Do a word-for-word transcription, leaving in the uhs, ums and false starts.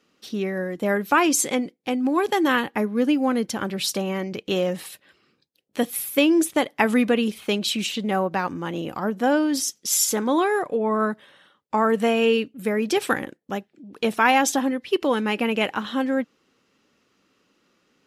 hear their advice. And, and more than that, I really wanted to understand if the things that everybody thinks you should know about money, are those similar or are they very different? Like if I asked one hundred people, am I going to get one hundred